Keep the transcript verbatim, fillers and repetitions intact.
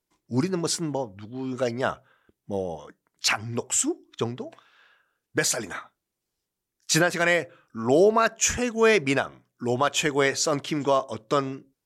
우리는 무슨 뭐 누구가 있냐? 뭐 장녹수 정도? 메살리나. 지난 시간에 로마 최고의 미남, 로마 최고의 썬킴과 어떤